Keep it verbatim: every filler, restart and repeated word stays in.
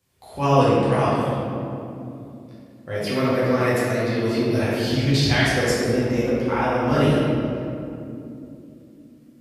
quality problem, right? So one of my clients, I deal with people that have huge tax bills because they pay a pile of money